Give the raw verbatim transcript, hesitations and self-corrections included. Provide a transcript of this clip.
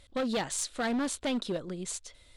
Well, yes, for I must thank you at least.